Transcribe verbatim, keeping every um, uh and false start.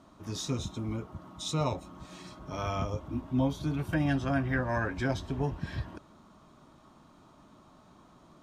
the system itself. Uh, most of the fans on here are adjustable.